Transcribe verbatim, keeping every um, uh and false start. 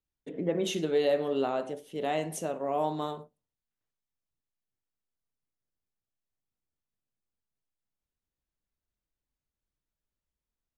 Gli amici dove li hai mollati? A Firenze, a Roma?